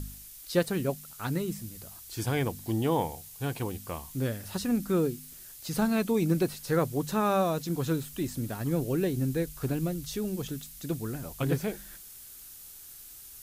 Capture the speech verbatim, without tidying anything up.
지하철역 안에 있습니다. 지상엔 없군요. 생각해보니까. 네, 사실은 그 지상에도 있는데 제가 못 찾은 것일 수도 있습니다. 아니면 원래 있는데 그날만 치운 것일지도 몰라요. 아니, 생...